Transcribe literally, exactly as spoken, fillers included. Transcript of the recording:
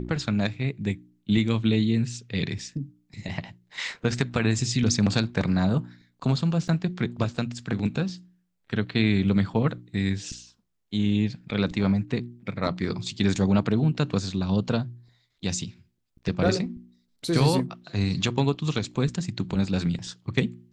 personaje de League of Legends eres? Entonces, ¿te parece si lo hacemos alternado? Como son bastante pre- bastantes preguntas, creo que lo mejor es ir relativamente rápido. Si quieres, yo hago una pregunta, tú haces la otra y así. ¿Te Dale. parece? Sí, sí, Yo, sí. eh, yo pongo tus respuestas y tú pones las mías, ¿ok?